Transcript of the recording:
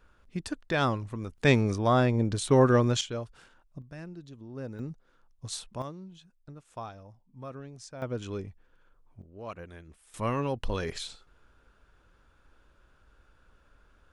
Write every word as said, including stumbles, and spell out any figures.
He took down from the things lying in disorder on the shelf a bandage of linen, a sponge, and a file, muttering savagely, "What an infernal place!"